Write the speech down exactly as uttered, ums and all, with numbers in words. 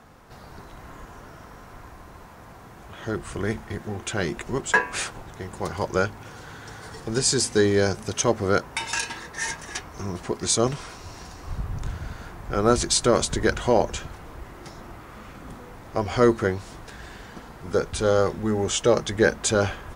Hopefully it will take. Whoops, it's getting quite hot there. And this is the uh, the top of it. I'll put this on, and as it starts to get hot, I'm hoping that uh, we will start to get uh,